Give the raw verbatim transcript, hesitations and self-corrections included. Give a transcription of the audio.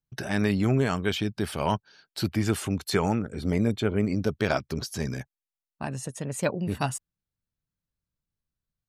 eine junge, engagierte Frau zu dieser Funktion als Managerin in der Beratungsszene. War das jetzt eine sehr umfassende?